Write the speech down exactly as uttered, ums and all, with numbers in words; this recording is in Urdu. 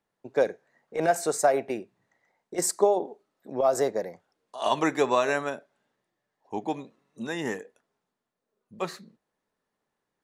کر ان اے سوسائٹی، اس کو واضح کریں. امر کے بارے میں حکم نہیں ہے، بس